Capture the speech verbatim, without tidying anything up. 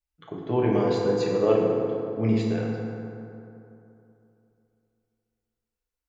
Kultuurimajast tantsivad armud, unistajad.